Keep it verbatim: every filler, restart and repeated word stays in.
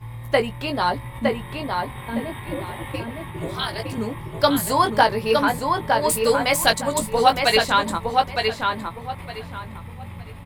ਤਰੀਕੇ ਨਾਲ ਤਰੀਕੇ ਨਾਲ ਮੁਹਾਰਤ ਨੂੰ ਕਮਜ਼ੋਰ ਕਰ ਰਹੇ ਹਨ। ਕਮਜ਼ੋਰ ਕਰ ਰਹੇ ਹਨ। ਉਸ ਤੋਂ ਮੈਂ ਸੱਚਮੁੱਚ ਬਹੁਤ ਪਰੇਸ਼ਾਨ ਹਾਂ ਬਹੁਤ ਪਰੇਸ਼ਾਨ ਹਾਂ ਬਹੁਤ ਪਰੇਸ਼ਾਨ ਹਾਂ।